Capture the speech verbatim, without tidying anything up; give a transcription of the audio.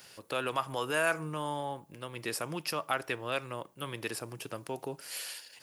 todo lo más moderno no me interesa mucho. Arte moderno no me interesa mucho tampoco.